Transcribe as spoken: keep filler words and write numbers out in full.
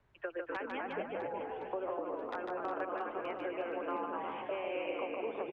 de España, por algunos reconocimientos y algunos eh, concursos